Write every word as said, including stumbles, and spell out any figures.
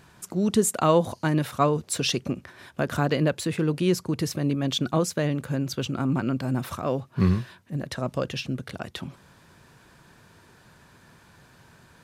Gut ist auch, eine Frau zu schicken, weil gerade in der Psychologie es gut ist, wenn die Menschen auswählen können zwischen einem Mann und einer Frau mhm. in der therapeutischen Begleitung.